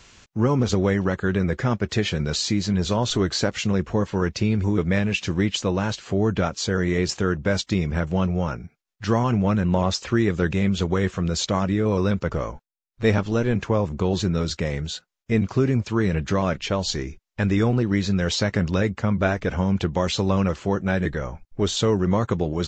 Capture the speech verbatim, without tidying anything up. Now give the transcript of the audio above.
Roma's away record in the competition this season is also exceptionally poor for a team who have managed to reach the last four. Serie A's third-best team have won one, drawn one and lost three of their games away from the Stadio Olimpico. They have let in twelve goals in those games, including three in a draw at Chelsea, and the only reason their second-leg comeback at home to Barcelona a fortnight ago was so remarkable was